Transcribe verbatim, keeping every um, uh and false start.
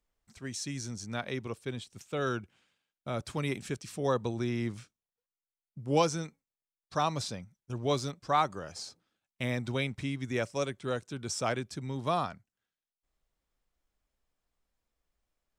three seasons and not able to finish the third, uh, twenty-eight and fifty-four, I believe, wasn't promising. There wasn't progress. And Dwayne Peavy, the athletic director, decided to move on.